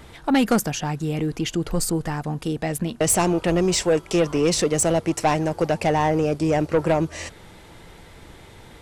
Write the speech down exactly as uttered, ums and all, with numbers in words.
amely gazdasági erőt is tud hosszú távon képezni. Számunkra nem is volt kérdés, hogy az alapítványnak oda kell állni egy ilyen program